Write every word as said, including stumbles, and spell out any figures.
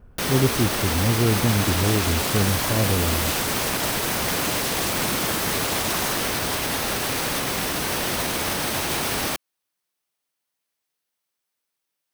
What if we could never again behold eternal fatherland?